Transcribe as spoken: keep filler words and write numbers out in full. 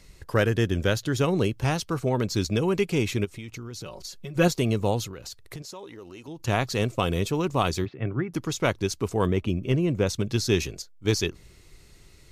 Accredited investors only. Past performance is no indication of future results. Investing involves risk. Consult your legal, tax, and financial advisors and read the prospectus before making any investment decisions. Visit